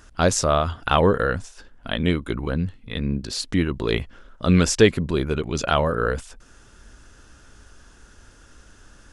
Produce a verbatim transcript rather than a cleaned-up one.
I saw our Earth. I knew, Goodwin, indisputably, unmistakably, that it was our Earth.